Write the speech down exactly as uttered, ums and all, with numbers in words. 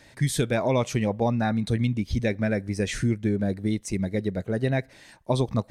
küszöbe alacsonyabb annál, mint hogy mindig hideg, melegvizes fürdő, meg vé cé, meg egyebek legyenek, azoknak